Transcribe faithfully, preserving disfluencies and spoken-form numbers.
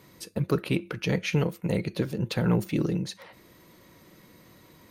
implicate projection of negative internal feelings.